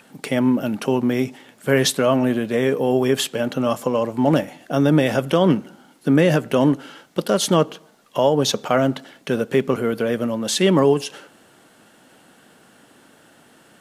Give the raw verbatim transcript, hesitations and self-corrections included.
came and told me very strongly today, oh, we've spent an awful lot of money. And they may have done. They may have done, but that's not always apparent to the people who are driving on the same roads